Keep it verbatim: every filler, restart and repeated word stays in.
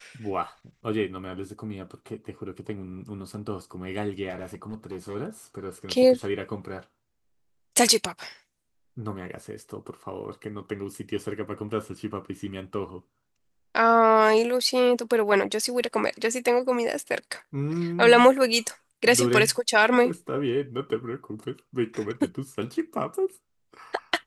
Buah. Oye, no me hables de comida porque te juro que tengo un- unos antojos como de galguear hace como tres horas, pero es que no sé qué ¿Qué? salir a comprar. Salchipapa. No me hagas esto, por favor, que no tengo un sitio cerca para comprar salchipapa y si me antojo. Ay, lo siento, pero bueno, yo sí voy a ir a comer. Yo sí tengo comida cerca. Mmm, Hablamos lueguito. Gracias por Lore, escucharme. está bien, no te preocupes. Ve y cómete tus salchipapas.